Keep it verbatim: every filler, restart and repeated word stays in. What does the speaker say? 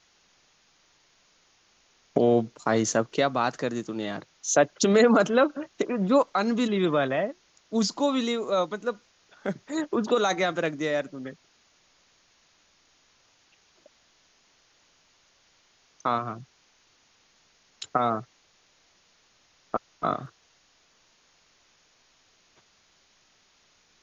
ओ भाई साहब, क्या बात कर दी तूने यार। सच में मतलब, जो अनबिलीवेबल है उसको बिलीव मतलब उसको लाके यहाँ पे रख दिया यार तूने। हाँ हाँ हाँ हाँ।